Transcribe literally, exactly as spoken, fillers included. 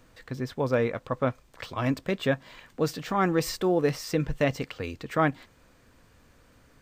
because this was a, a proper client picture, was to try and restore this sympathetically, to try and